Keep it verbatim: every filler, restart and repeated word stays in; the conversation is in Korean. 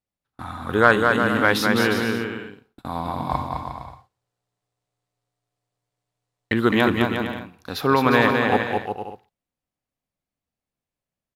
어, 우리가 이, 이 말씀을 어, 읽으면 솔로몬의 업, 업, 업,